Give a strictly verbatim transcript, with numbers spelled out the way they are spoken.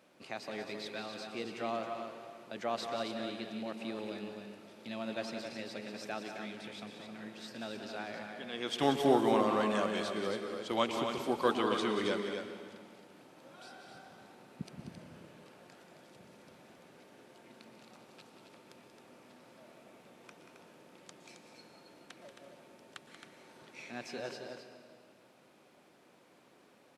Cast all your big spells. If you had to draw a draw spell, you know, you get the more fuel, and you know, one of the best things with it is like a nostalgic dreams or something, or just another desire. Okay, now you have Storm four going on right now, basically, right? So why don't you flip the four cards over and see what we got? And that's it. That's it. That's it.